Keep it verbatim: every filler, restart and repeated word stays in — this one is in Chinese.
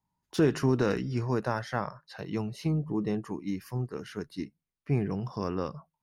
最初的议会大厦采用新古典主义风格设计，并融合了